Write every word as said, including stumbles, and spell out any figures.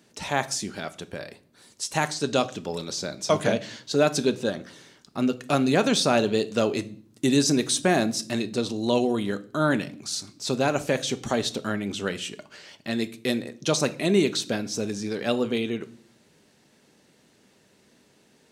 tax you have to pay. It's tax deductible in a sense. Okay. okay? So that's a good thing. On the on the other side of it, though, it it is an expense and it does lower your earnings. So that affects your price to earnings ratio. And it, and just like any expense that is either elevated